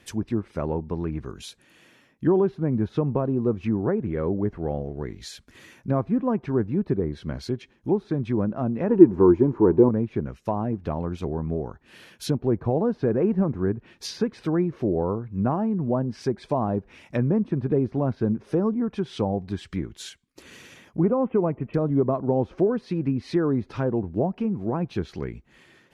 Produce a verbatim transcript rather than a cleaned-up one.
with your fellow believers. You're listening to Somebody Loves You Radio with Raul Ries. Now, if you'd like to review today's message, we'll send you an unedited version for a donation of five dollars or more. Simply call us at eight hundred, six three four, nine one six five and mention today's lesson, Failure to Solve Disputes. We'd also like to tell you about Raul's four C D series titled Walking Righteously.